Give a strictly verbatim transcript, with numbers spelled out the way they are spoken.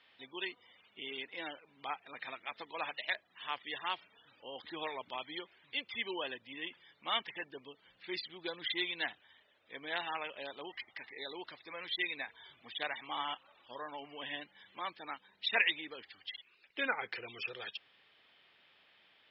guri in la kala qaato golaha dhexe half iyo half oo kii hor la baabiyo intiiba waa la diiday maanta ka dambe Facebook aanu sheeginaa meelaha lagu lagu kaftamanu sheeginaa musharax ma horana oo mu ahaan maantana sharcigiiba joojiyay dhinaca kale musharax